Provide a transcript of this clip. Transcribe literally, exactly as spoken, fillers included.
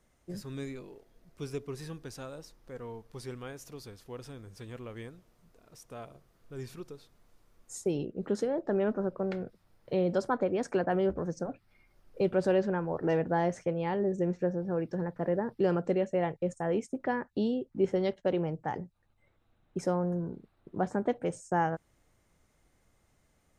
que son medio, pues de por sí son pesadas, pero pues si el maestro se esfuerza en enseñarla bien, hasta la disfrutas. Sí, inclusive también me pasó con eh, dos materias que la da el profesor. El profesor es un amor, de verdad es genial, es de mis profesores favoritos en la carrera. Y las materias eran estadística y diseño experimental. Y son bastante pesadas.